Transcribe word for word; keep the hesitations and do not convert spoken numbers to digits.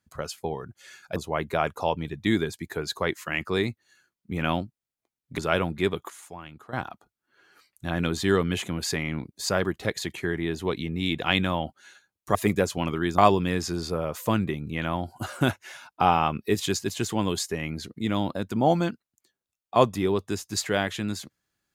press forward. That's why God called me to do this, because quite frankly, you know, because I don't give a flying crap. And I know Zero Michigan was saying cyber tech security is what you need. I know. I think that's one of the reasons. The problem is, is uh, funding, you know, um, it's just, it's just one of those things, you know, at the moment I'll deal with this distractions.